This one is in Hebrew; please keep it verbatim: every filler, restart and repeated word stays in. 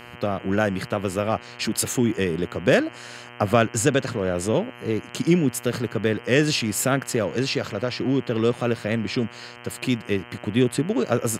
אותה אולי מכתב הזרה שהוא צפוי אה, לקבל, אבל זה בטח לא יעזור, אה, כי אם הוא יצטרך לקבל איזושהי סנקציה או איזושהי החלטה שהוא יותר לא יוכל לכהן בשום תפקיד אה, פיקודי או ציבורי, אז